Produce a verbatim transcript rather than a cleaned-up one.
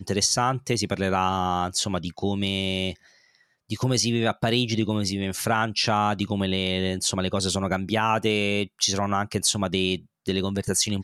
interessante. Si parlerà insomma di come di come si vive a Parigi, di come si vive in Francia, di come le, insomma, le cose sono cambiate. Ci saranno anche insomma dei, delle conversazioni